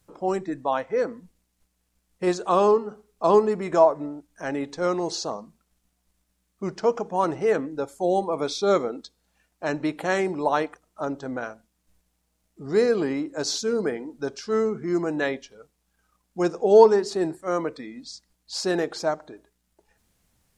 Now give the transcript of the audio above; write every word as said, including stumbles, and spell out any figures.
appointed by Him, His own only begotten and eternal Son, who took upon Him the form of a servant and became like unto man, really assuming the true human nature with all its infirmities, sin accepted.